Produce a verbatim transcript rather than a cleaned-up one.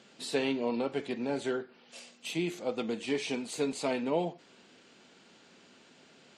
saying, O Nebuchadnezzar, chief of the magicians, since I know